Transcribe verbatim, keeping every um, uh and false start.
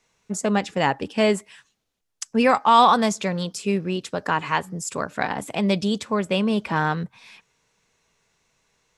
so much for that, because we are all on this journey to reach what God has in store for us, and the detours, they may come